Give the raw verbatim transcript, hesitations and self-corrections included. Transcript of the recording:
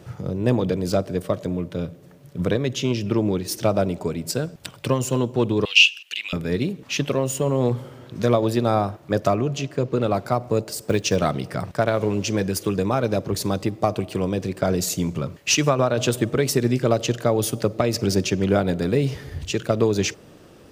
nemodernizate de foarte multă vreme, cinci drumuri, strada Nicoriță, tronsonul Podul Roș Primăverii și tronsonul de la uzina metalurgică până la capăt spre ceramica, care are o lungime destul de mare, de aproximativ patru kilometri cale simplă. Și valoarea acestui proiect se ridică la circa o sută paisprezece milioane de lei, circa douăzeci